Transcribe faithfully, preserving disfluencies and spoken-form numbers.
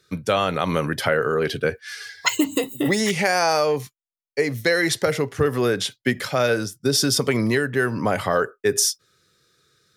I'm done. I'm going to retire early today. We have a very special privilege because this is something near dear to my heart. It's